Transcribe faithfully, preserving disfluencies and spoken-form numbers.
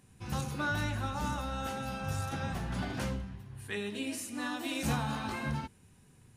of my heart. Feliz Navidad.